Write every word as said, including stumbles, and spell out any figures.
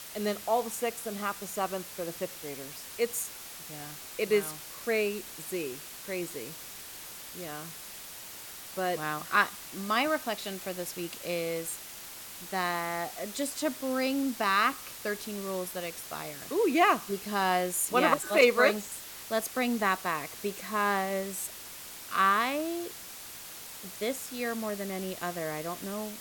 and then all the sixth and half the seventh for the fifth graders. It's, yeah, it wow. is crazy, crazy. Yeah. But wow. I, my reflection for this week is that just to bring back thirteen Rules That Expire. Oh, yeah. Because one yes, of our favorites. Bring, let's bring that back because I, this year more than any other, I don't know